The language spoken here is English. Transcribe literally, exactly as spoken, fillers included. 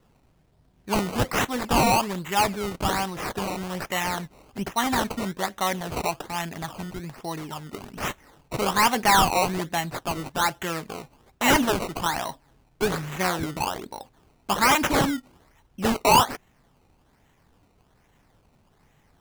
When Brooks was gone, when Judge was gone, when Stone was down, we plan on seeing Brett Gardner full-time in one hundred forty-one games. So to have a guy on your bench that is that durable and versatile is very valuable. Behind him, you ought